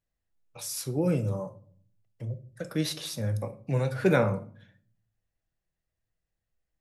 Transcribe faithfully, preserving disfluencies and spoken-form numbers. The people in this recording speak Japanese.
あ、すごいな。全く意識してないかも。もうなんか普段、